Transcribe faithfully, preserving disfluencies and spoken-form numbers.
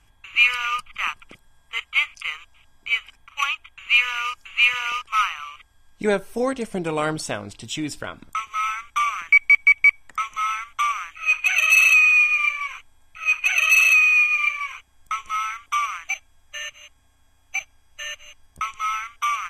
zero steps. The distance is zero point zero zero miles. You have four different alarm sounds to choose from. Alarm on. Alarm on. Alarm on. Alarm on.